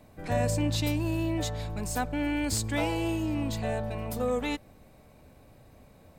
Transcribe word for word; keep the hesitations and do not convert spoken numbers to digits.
Passing change when something strange happened. Glory.